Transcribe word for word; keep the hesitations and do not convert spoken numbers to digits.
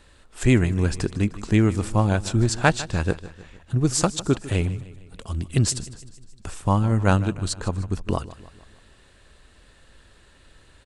fearing lest it leap clear of the fire, threw his hatchet at it, and with such good aim that on the instant the fire around it was covered with blood.